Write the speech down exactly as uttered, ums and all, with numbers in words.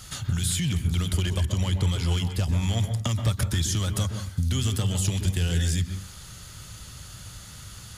Le sud de notre département étant majoritairement impacté. Ce matin, deux interventions ont été réalisées